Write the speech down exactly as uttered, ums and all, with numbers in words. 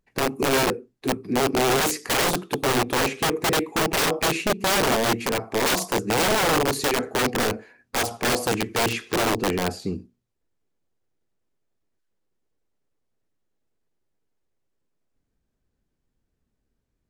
Então, nesse caso que tu comentou, acho que eu teria que comprar o peixe inteiro, né? Tirar postas dele, ou você já compra as postas de peixe prontas já assim?